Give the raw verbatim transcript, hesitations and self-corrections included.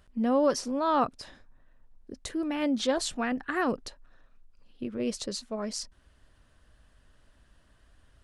No, it's locked. The two men just went out. He raised his voice.